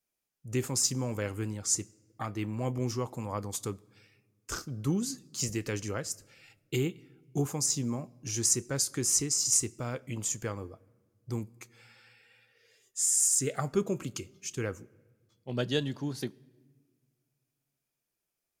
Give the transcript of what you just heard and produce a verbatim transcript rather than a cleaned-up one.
Défensivement, on va y revenir, c'est un des moins bons joueurs qu'on aura dans ce top douze qui se détache du reste. Et offensivement, je ne sais pas ce que c'est si ce n'est pas une supernova. Donc, c'est un peu compliqué, je te l'avoue. Bon, bah Diane, du coup, c'est